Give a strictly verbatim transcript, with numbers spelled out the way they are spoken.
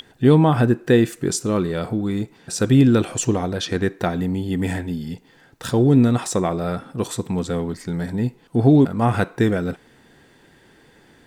اليوم معهد التايف بأستراليا هو سبيل للحصول على شهادات تعليمية مهنية تخولنا نحصل على رخصة مزاولة المهنة، وهو معهد تابع